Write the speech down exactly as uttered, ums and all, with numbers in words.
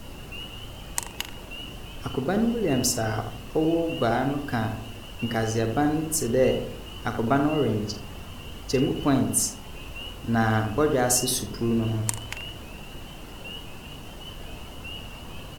Akwaban Williams a owo gba no ka nkaziaban tede akwaban orange Jemu Point na Bodwa ase supuru no.